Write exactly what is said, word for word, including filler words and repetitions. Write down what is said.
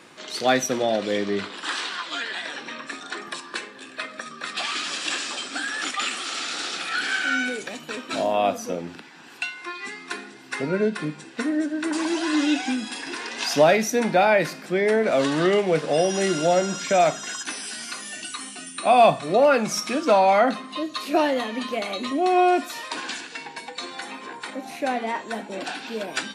Slice them all, baby. Awesome. Slice and dice cleared a room with only one Chuck. Oh, one Stizzar. Let's try that again. What? Let's try that level again.